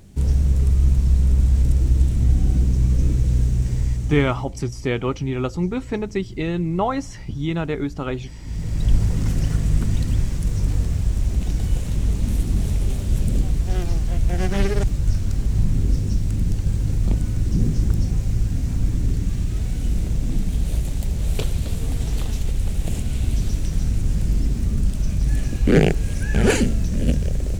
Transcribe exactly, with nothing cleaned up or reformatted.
Der Hauptsitz der deutschen Niederlassung befindet sich in Neuss, Jena der österreichischen.